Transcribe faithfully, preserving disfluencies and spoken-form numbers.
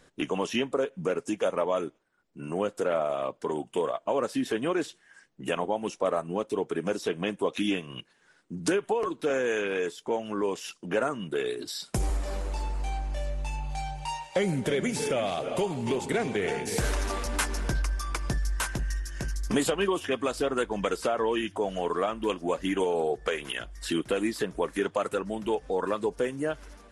Y como siempre, Bertica Raval, nuestra productora. Ahora sí, señores, ya nos vamos para nuestro primer segmento aquí en Deportes con los Grandes. Entrevista con los Grandes. Mis amigos, qué placer de conversar hoy con Orlando El Guajiro Peña. Si usted dice en cualquier parte del mundo Orlando Peña,